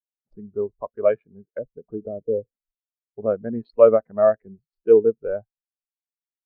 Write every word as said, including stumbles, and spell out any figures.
Bill's population is ethnically diverse, although many Slovak Americans still live there.